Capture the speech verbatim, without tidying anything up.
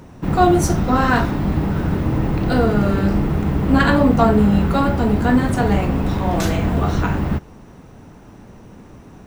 ก็รู้สึกว่าเออณอารมณ์ตอนนี้ก็ตอนนี้ก็น่าจะแรงพอแล้วอะค่ะ